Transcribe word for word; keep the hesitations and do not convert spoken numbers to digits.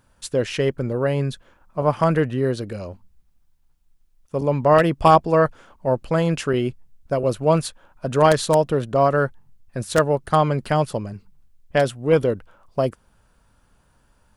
their shape in the rains of a hundred years ago. The Lombardy poplar or plane tree that was once a dry salter's daughter and several common councilmen has withered like